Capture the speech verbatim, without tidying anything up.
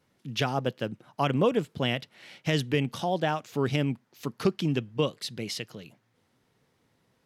job at the automotive plant has been called out for him for cooking the books, basically.